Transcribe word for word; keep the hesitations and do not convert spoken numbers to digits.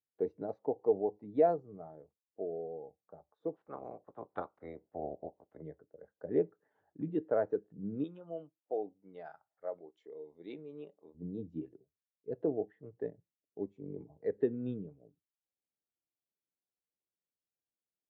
То есть, насколько вот я знаю, по как собственному опыту, так и по опыту некоторых коллег, люди тратят минимум полдня рабочего времени в неделю. Это, в общем-то, очень немало. Это минимум.